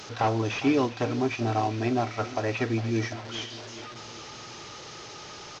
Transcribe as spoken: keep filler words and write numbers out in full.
Taula així, el terme generalment es refereix a videojocs.